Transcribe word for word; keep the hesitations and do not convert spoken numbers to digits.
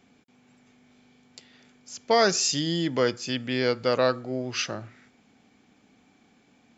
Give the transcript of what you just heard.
спасибо тебе дорогуша